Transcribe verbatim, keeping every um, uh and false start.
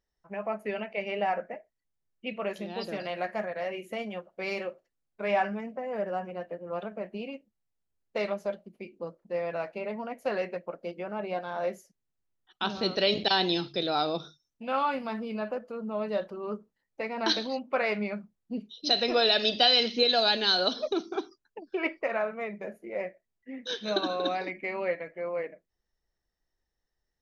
me apasiona, que es el arte, y por eso Claro. incursioné en la carrera de diseño, pero realmente, de verdad, mira, te vuelvo a repetir y te lo certifico, de verdad que eres un excelente, porque yo no haría nada de eso. Hace No, treinta años que lo hago. no, imagínate tú, no, ya tú te ganaste un premio, Ya tengo la mitad del cielo ganado. literalmente, así es. No, vale, qué bueno, qué bueno.